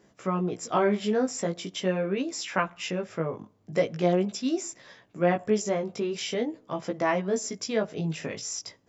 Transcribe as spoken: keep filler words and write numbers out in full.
from its original statutory structure from that guarantees representation of a diversity of interest.